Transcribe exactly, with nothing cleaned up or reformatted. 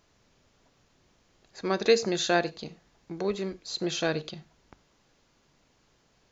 смотреть смешарики будем смешарики